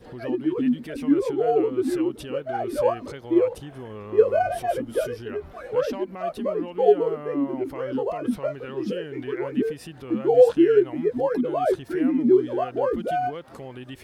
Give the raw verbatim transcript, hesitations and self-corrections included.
Aujourd'hui, l'éducation nationale euh, s'est retirée de ses prérogatives euh, sur ce sujet-là. La Charente-Maritime aujourd'hui, euh, enfin je parle sur la métallurgie, a un déficit industriel énorme. Beaucoup d'industries ferment où il y a de petites boîtes qui ont des difficultés.